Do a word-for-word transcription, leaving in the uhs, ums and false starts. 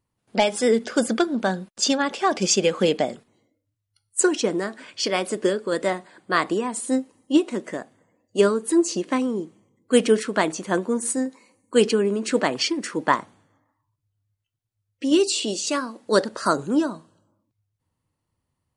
来自兔子蹦蹦、青蛙跳跳系列绘本，作者呢是来自德国的马蒂亚斯·约特克，由曾琦翻译，贵州出版集团公司、贵州人民出版社出版。别取笑我的朋友。